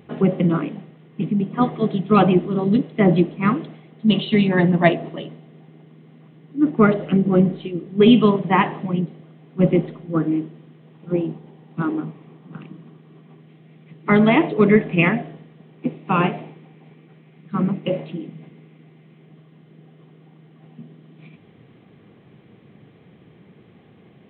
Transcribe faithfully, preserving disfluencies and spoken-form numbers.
with the nine. It can be helpful to draw these little loops as you count to make sure you're in the right place. And of course, I'm going to label that point with its coordinates, three, comma, nine. Our last ordered pair is five, comma, fifteen.